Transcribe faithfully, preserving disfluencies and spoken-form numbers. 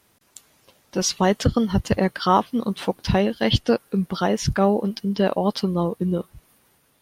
Des Weiteren hatte er Grafen- und Vogteirechte im Breisgau und in der Ortenau inne.